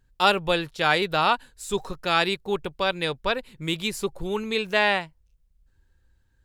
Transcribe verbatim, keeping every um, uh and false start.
Herbal चाही दा सुखकारी घुट्ट भरने उप्पर मिगी सकून मिलदा ऐ।